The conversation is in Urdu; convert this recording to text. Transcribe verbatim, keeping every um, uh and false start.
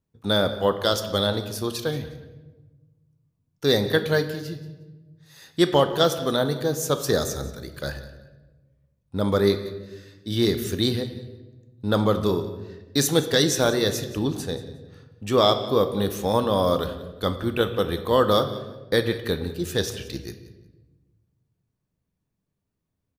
اپنا پوڈ کاسٹ بنانے کی سوچ رہے ہیں تو اینکر ٹرائی کیجیے۔ یہ پوڈ کاسٹ بنانے کا سب سے آسان طریقہ ہے۔ نمبر ایک، یہ فری ہے۔ نمبر دو، اس میں کئی سارے ایسے ٹولز ہیں جو آپ کو اپنے فون اور کمپیوٹر پر ریکارڈ اور ایڈٹ کرنے کی فیسلٹی دیتے ہیں۔